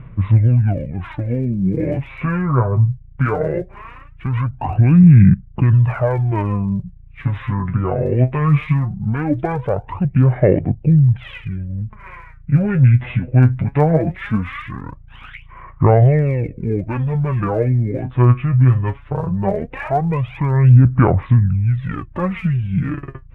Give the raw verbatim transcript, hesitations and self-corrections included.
可是有的时候我虽然表就是可以跟他们就是聊，但是没有办法特别好的共情，因为你体会不到，确实。然后我跟他们聊我在这边的烦恼，他们虽然也表示理解，但是也